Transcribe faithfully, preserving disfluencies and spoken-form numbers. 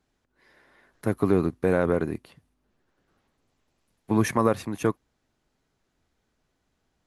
Takılıyorduk, beraberdik. Buluşmalar şimdi çok